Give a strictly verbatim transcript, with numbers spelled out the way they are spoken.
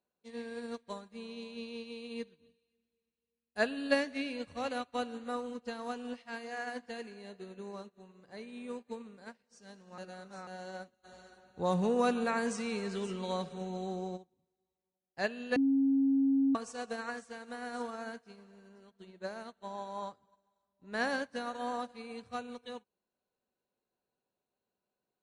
قدير الذي خلق الموت والحياة ليبلوكم أيكم أحسن عملا وهو العزيز الغفور الذي سبع سماوات طباقا ما ترى في خلق